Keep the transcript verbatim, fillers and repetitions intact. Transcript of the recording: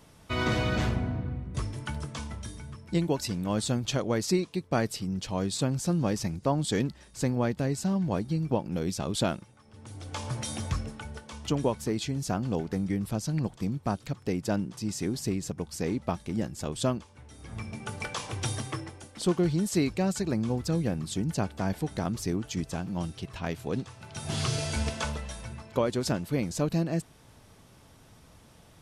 英國前外相卓慧思擊敗前財相辛偉誠當選，成為第三位英國女首相。中國四川省瀘定縣發生六點八級地震，至少四十六死，百幾人受傷。數據顯示，加息令澳洲人選擇大幅減少住宅按揭貸款。各位早晨，歡迎收聽 S